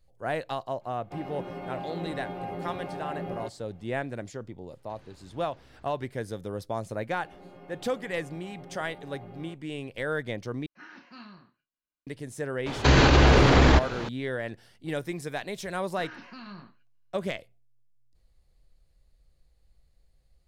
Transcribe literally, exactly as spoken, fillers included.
right? Uh, uh, people not only that you know, commented on it, but also D M'd, and I'm sure people have thought this as well, oh, because of the response that I got, that took it as me trying, like me being arrogant or me into consideration for a harder year and, you know, things of that nature. And I was like, okay,